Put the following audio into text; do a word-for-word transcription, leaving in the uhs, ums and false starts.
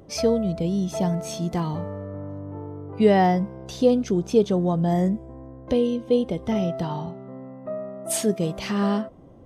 修女的意向祈祷，愿天主借着我们卑微的代祷，赐给她